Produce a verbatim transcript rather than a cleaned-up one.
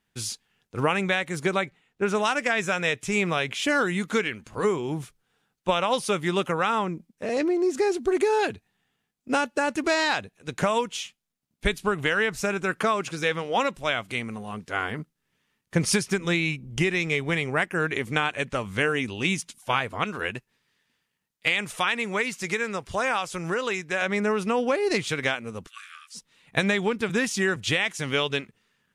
The running back is good. Like, there's a lot of guys on that team, like, sure, you could improve. But also, if you look around, I mean, these guys are pretty good. Not, not too bad. The coach, Pittsburgh, very upset at their coach because they haven't won a playoff game in a long time. Consistently getting a winning record, if not at the very least five hundred. And finding ways to get in the playoffs when really, I mean, there was no way they should have gotten to the playoffs. And they wouldn't have this year if Jacksonville didn't